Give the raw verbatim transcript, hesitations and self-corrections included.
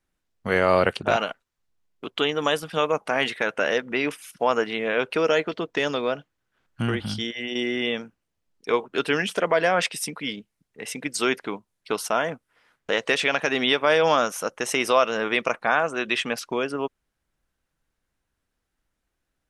É a hora que dá. Cara, eu tô indo mais no final da tarde, cara, tá? É meio foda de. É o que horário que eu tô tendo agora. Uhum. Porque eu, eu termino de trabalhar, acho que cinco e, é cinco e dezoito que eu, que eu saio. Daí até chegar na academia vai umas até seis horas, né? Eu venho pra casa, eu deixo minhas coisas, eu vou